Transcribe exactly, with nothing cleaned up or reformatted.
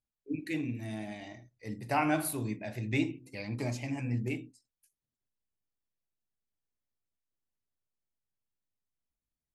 ممكن آه، البتاع نفسه يبقى في البيت، يعني ممكن اشحنها من البيت.